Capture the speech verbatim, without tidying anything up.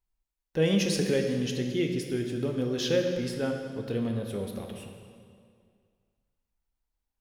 Та інші секретні ніштяки, які стають відомі лише після отримання цього статусу.